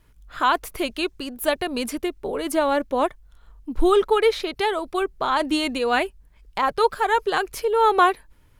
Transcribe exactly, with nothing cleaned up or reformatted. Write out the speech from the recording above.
হাত থেকে পিৎজাটা মেঝেতে পড়ে যাওয়ার পর ভুল করে সেটার ওপর পা দিয়ে দেওয়ায় এত খারাপ লাগছিল আমার!